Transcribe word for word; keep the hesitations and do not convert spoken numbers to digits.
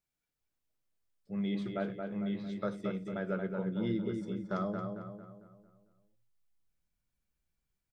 um nicho, um nicho de pacientes mais a ver comigo, assim, e tal.